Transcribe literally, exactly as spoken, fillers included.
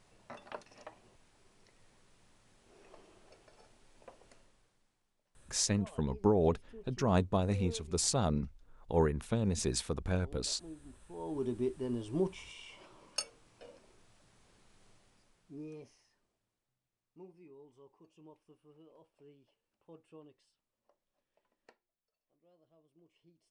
Sent from abroad are dried by the heat of the sun, or in furnaces for the purpose. Moving forward a bit then as much. Yes. Move the oils or cut them off the, off the Podtronics. I'd rather have as much heat